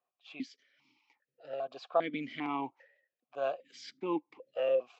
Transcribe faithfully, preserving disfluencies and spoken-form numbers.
she's uh, describing how the scope of